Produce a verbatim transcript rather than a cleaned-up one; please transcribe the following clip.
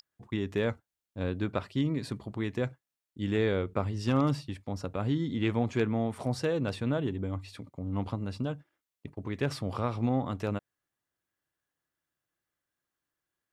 propriétaire euh, de parking. Ce propriétaire, il est euh, parisien, si je pense à Paris. Il est éventuellement français, national. Il y a des bailleurs qui sont, qui ont une empreinte nationale. Les propriétaires sont rarement internationaux.